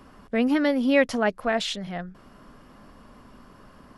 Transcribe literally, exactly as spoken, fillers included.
Bring him in here till I question him.